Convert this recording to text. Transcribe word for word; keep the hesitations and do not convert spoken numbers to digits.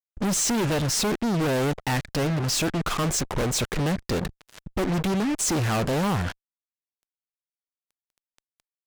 We see that a certain way of acting and a certain consequence are connected, but we do not see how they are.